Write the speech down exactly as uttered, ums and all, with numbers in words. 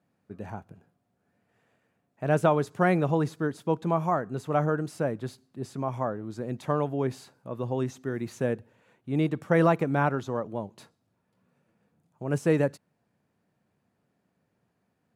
would to happen. And as I was praying, the Holy Spirit spoke to my heart, and this is what I heard him say, just, just in my heart. It was an internal voice of the Holy Spirit. He said, you need to pray like it matters or it won't. I want to say that